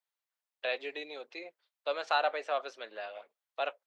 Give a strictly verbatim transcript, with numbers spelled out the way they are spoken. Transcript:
tragedy नहीं होती तो हमें सारा पैसा वापस मिल जाएगा, पर